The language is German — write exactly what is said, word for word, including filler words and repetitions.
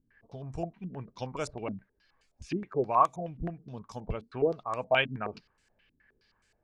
Vakuumpumpen und Kompressoren. Sico-Vakuumpumpen und Kompressoren arbeiten nach